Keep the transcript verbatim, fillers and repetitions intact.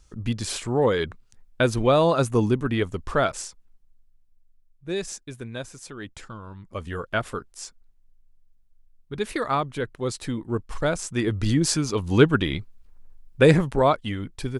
be destroyed, as well as the liberty of the press. This is the necessary term of your efforts. But if your object was to repress the abuses of liberty, they have brought you to the